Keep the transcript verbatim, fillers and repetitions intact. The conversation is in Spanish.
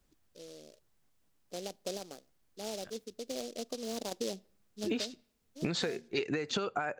eh, por, la, por la mano. La verdad que sí, porque es comida rápida. No sé. No sé, de hecho,